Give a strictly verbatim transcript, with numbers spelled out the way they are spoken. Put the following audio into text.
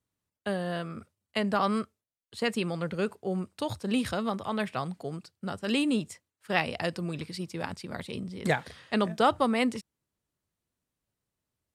Um, en dan zet hij hem onder druk om toch te liegen. Want anders dan komt Nathalie niet vrij uit de moeilijke situatie waar ze in zit. Ja. En op dat moment is